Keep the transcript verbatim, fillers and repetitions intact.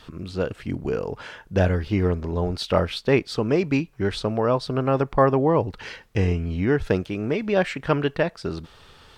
if you will, that are here in the Lone Star State. So maybe you're somewhere else in another part of the world, and you're thinking, maybe I should come to Texas.